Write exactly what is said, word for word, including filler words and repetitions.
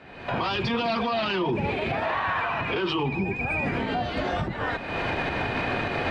Maitira yakwayo. Ezoku.